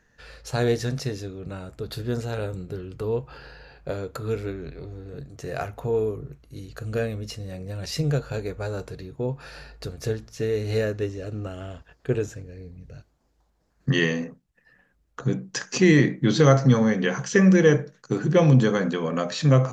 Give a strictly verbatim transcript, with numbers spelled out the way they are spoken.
사회 전체적으로나 또 주변 사람들도 어, 그거를 어, 이제 알코올이 건강에 미치는 영향을 심각하게 받아들이고 좀 절제해야 되지 않나 그런 생각입니다. 예. 그 특히 요새 같은 경우에 이제 학생들의 그 흡연 문제가 이제 워낙 심각하고